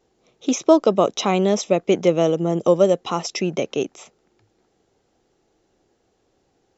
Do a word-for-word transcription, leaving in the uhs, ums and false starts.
he spoke about China's rapid development over the past three decades